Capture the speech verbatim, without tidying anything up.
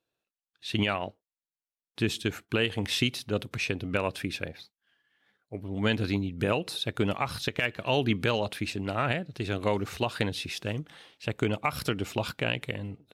signaal. Dus de verpleging ziet dat de patiënt een beladvies heeft. Op het moment dat hij niet belt, zij kunnen achter, zij kijken al die beladviezen na. Hè, dat is een rode vlag in het systeem. Zij kunnen achter de vlag kijken en